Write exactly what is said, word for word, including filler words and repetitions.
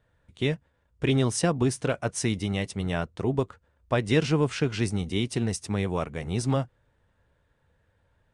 принялся быстро отсоединять меня от трубок, поддерживавших жизнедеятельность моего организма,